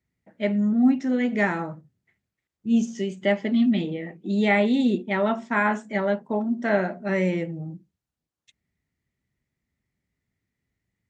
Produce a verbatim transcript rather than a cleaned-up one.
É muito legal. Isso, Stephanie Meyer. E aí ela faz, ela conta, é,